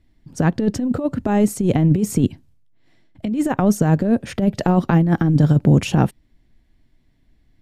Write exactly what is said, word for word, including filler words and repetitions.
sagte Tim Cook bei C N B C. In dieser Aussage steckt auch eine andere Botschaft.